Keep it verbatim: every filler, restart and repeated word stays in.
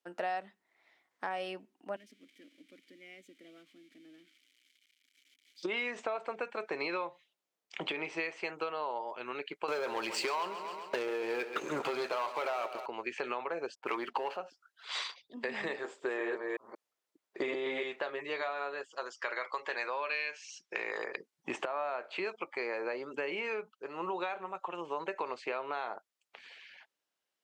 encontrar hay buenas oportun- oportunidades de trabajo en Canadá. Sí, está bastante entretenido. Yo inicié siendo no, en un equipo de demolición. Eh, pues mi trabajo era, pues como dice el nombre, destruir cosas. Uh-huh. Este, y también llegaba a, des- a descargar contenedores. Eh, y estaba chido porque de ahí, de ahí, en un lugar, no me acuerdo dónde, conocí a una,